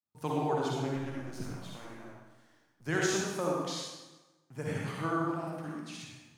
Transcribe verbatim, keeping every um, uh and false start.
the Lord is wanting to do in this house right now. There's some folks that have heard what I preached,